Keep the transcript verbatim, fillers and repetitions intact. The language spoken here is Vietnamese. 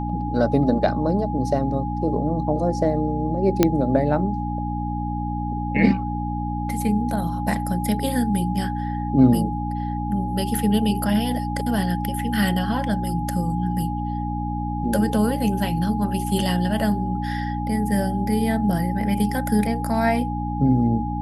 là phim tình cảm mới nhất mình xem thôi, chứ cũng không có xem mấy cái phim gần đây lắm. Thế chứng tỏ bạn còn xem ít hơn mình nha. Ừ. Mình mấy cái phim đấy mình coi hết, các bạn là cái phim Hàn nào hot là mình thường là mình tối tối rảnh rảnh nó không có việc gì làm là bắt đầu lên giường đi mở máy bay tính các thứ lên coi. Ừ.